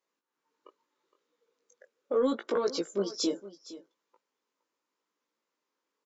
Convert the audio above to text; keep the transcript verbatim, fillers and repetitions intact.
rude против выйти